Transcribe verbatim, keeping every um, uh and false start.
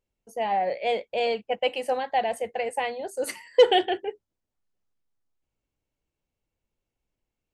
O sea, el, el que te quiso matar hace tres años, o sea,